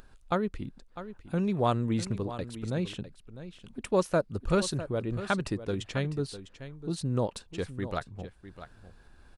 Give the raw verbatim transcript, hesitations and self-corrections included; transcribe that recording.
I repeat, I repeat, only one reasonable only one explanation, reasonable explanation, which was that the person who had inhabited those chambers was not Geoffrey Blackmore.